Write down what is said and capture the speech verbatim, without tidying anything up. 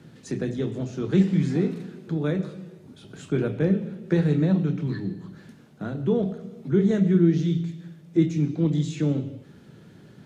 c'est-à-dire vont se récuser pour être ce que j'appelle père et mère de toujours. Hein, donc, le lien biologique est une condition